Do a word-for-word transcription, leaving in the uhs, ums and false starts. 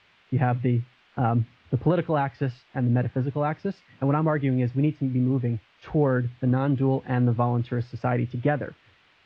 You have the um, the political axis and the metaphysical axis. And what I'm arguing is we need to be moving toward the non-dual and the voluntarist society together.